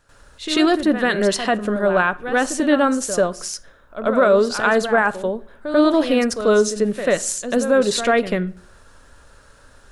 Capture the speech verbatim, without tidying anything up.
She lifted Ventnor's head from her lap, rested it on the silks, arose, eyes wrathful, her little hands closed in fists, as though to strike him.